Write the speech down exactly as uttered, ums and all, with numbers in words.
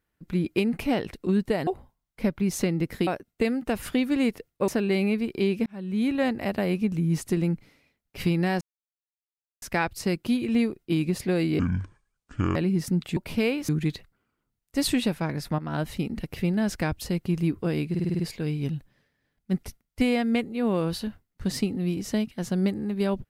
blive indkaldt, uddannet, kan blive sendt i krig. Og dem, der frivilligt, så længe vi ikke har ligeløn, er der ikke ligestilling. Kvinder er skabt til at give liv, ikke slå ihjel. Okay, Judith. Det synes jeg faktisk var meget fint, at kvinder er skabt til at give liv, og ikke slå ihjel. Men det er mænd jo også på sin vis, ikke? Altså mændene, vi har jo